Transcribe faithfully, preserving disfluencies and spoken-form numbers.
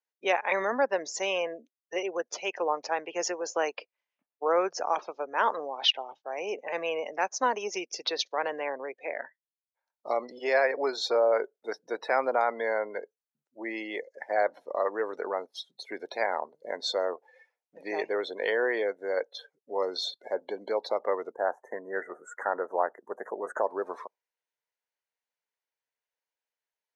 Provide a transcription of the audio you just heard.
Yeah, I remember them saying that it would take a long time because it was like roads off of a mountain washed off, right? I mean, and that's not easy to just run in there and repair. Um, yeah, it was uh, the the town that I'm in. We have a river that runs through the town, and so the Okay. there was an area that was had been built up over the past ten years, which was kind of like what they call, what's called riverfront.